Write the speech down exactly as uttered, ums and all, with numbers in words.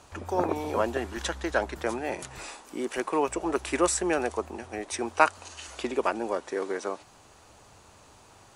뚜껑이 완전히 밀착되지 않기 때문에 이 벨크로가 조금 더 길었으면 했거든요. 지금 딱 길이가 맞는 것 같아요. 그래서